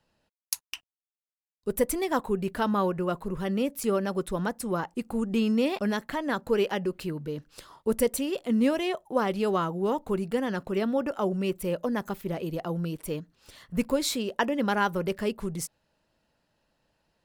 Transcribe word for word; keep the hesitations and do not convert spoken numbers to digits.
Ũteti nĩ gakundi ka maũndũ gakuruhanĩtio na gũtua matua ikundi-inĩ ona kana kũrĩ andũ kĩũmbe. Ũteti nĩ ũrĩ wario waguo kũringana na kũrĩa mũndũ aumĩte ona kabira ĩrĩa aumĩte. Thikũ ici andũ nĩ marathondeka ikundi